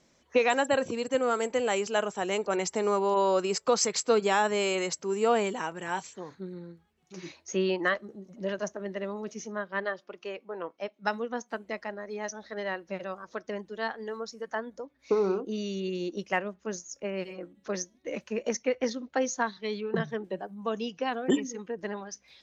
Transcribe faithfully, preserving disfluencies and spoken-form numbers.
Qué ganas de recibirte nuevamente en la isla, Rosalén, con este nuevo disco, sexto ya de, de estudio, El Abrazo. Mm. Sí, na, nosotros también tenemos muchísimas ganas porque, bueno, eh, vamos bastante a Canarias en general, pero a Fuerteventura no hemos ido tanto uh-huh. y, y claro, pues, eh, pues es que, es que es un paisaje y una gente tan bonita, ¿no? Que siempre tenemos